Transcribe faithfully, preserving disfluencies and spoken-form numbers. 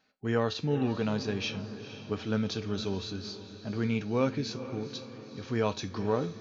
We are a small organization with limited resources, and we need worker support if we are to grow